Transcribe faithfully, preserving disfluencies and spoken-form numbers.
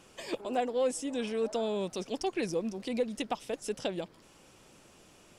On a le droit aussi de jouer autant, autant que les hommes, donc égalité parfaite, c'est très bien.